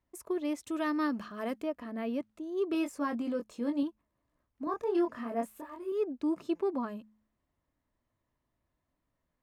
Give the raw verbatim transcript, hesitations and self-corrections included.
यसको रेस्टुराँमा भारतीय खाना यति बेस्वादिलो थियो नि, म त यो खाएर साह्रै दुखी पो भएँ।